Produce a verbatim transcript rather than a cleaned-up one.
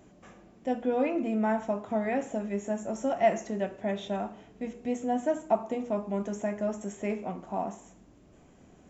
the growing demand for courier services also adds to the pressure with businesses opting for motorcycles to save on costs